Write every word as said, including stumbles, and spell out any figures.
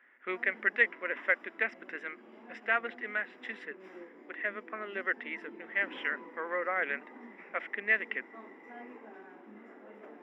Who can predict what effect a despotism established in Massachusetts would have upon the liberties of New Hampshire or Rhode Island, of Connecticut,